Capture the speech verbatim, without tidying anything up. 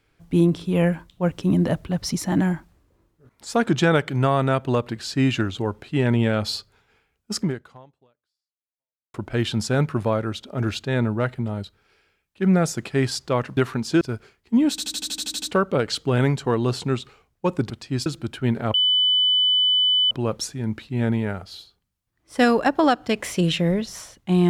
being here, working in the epilepsy center. Psychogenic non-epileptic seizures, or P N E S, this can be a complex for patients and providers to understand and recognize. Given that's the case, Doctor Difference is, can you start by explaining to our listeners what the difference is between epilepsy and P N E S? So epileptic seizures and